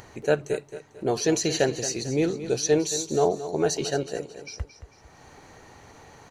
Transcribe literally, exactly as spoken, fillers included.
entitat té nou-cents seixanta-sis mil dos-cents nou coma seixanta euros.